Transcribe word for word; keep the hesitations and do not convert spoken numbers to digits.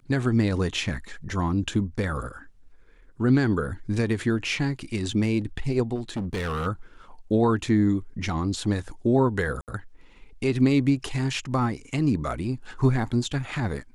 Never mail a check drawn to bearer. Remember that if your check is made payable to bearer or to John Smith or bearer, it may be cashed by anybody who happens to have it.